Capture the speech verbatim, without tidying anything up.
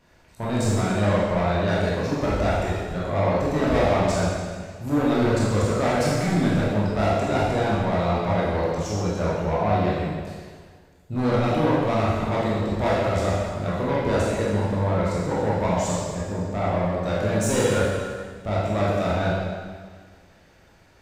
on ensimmäinen eurooppalainen jääkiekon supertähti, joka aloitti tien pelaamisen vuonna tuhatyhdeksänsataakahdeksankymmentä, kun päätti lähteä N H L:ään pari vuotta suunniteltua aiemmin. Nuorena tulokkaana vakiinnutti paikkansa melko nopeasti Edmonton Oilersin kokoonpanossa, ja kun päävalmentaja Glenn Sather päätti laittaa hänet